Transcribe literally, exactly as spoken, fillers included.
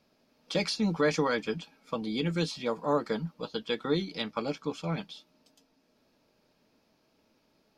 Jackson graduated from the University of Oregon with a degree in political science.